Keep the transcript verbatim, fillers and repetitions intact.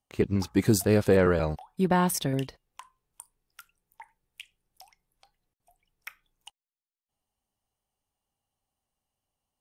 Kittens because they are feral. You bastard.